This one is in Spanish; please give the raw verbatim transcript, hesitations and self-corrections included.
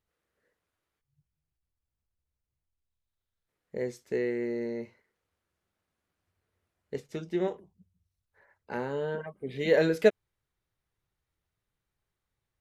Este, este último. Ah, pues sí, es que